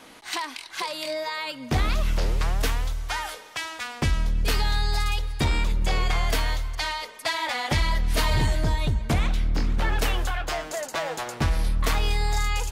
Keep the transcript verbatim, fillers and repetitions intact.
Ha, how you like that? You gon' like that? Da da da da da da da. How you like that? Bada bing, bada boom, boom, boom.